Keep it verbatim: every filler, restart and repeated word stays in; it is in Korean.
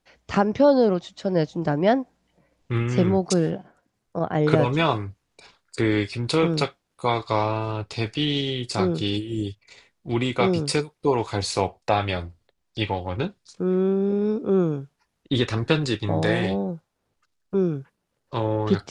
단편으로 추천해 준다면 음, 제목을 어, 알려줘. 그러면 그 김철욱 응, 작가가 응, 데뷔작이 우리가 응, 빛의 속도로 갈 수 없다면 이거거든? 응, 응. 이게 단편집인데 어, 응. 어